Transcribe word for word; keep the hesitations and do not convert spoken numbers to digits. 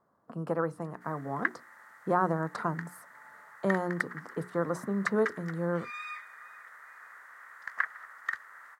I can get everything I want. Yeah, there are tons. And if you're listening to it and you're